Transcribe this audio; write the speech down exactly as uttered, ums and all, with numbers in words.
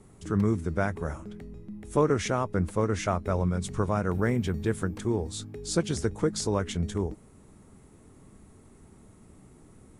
Remove the background. Photoshop and Photoshop Elements provide a range of different tools, such as the Quick Selection tool.